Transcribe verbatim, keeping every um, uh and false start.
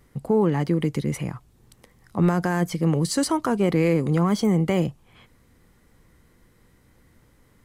고 라디오를 들으세요. 엄마가 지금 옷수선 가게를 운영하시는데